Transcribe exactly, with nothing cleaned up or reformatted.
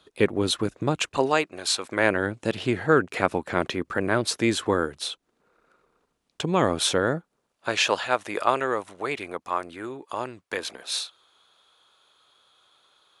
It was with much politeness of manner that he heard Cavalcanti pronounce these words. "Tomorrow, sir, I shall have the honor of waiting upon you on business."